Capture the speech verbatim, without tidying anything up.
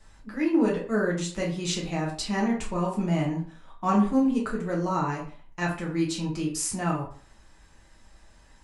Greenwood urged that he should have ten or twelve men on whom he could rely after reaching deep snow.